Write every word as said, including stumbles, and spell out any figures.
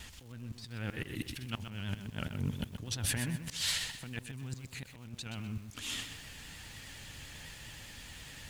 Und äh, ich bin auch ein äh, großer Fan von der Filmmusik. Und ähm,